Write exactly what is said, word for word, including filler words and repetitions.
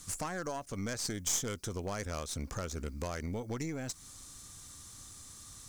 fired off a message uh, to the White House and President Biden. What, what do you ask?